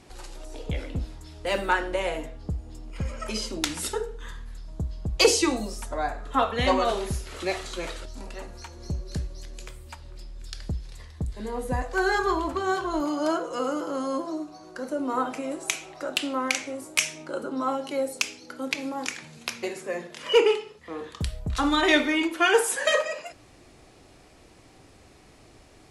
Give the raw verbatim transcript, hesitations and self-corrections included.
Hearing. Them man there. Issues. Issues. Alright. Problemos. Next, next. Okay. And I was like, ooh, ooh, ooh, ooh, ooh. Got the Marcus. Got the Marcus. Got the Marcus. Got the Marcus. It's there. Am I a vain person?